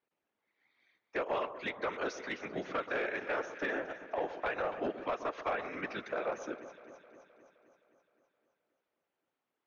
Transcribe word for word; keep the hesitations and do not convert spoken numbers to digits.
Der Ort liegt am östlichen Ufer der Enerste auf einer hochwasserfreien Mittelterrasse.